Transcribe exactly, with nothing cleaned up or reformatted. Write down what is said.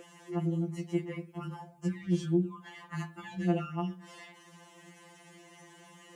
La volonté Québec pendant deux jours à Port-de-l'Or.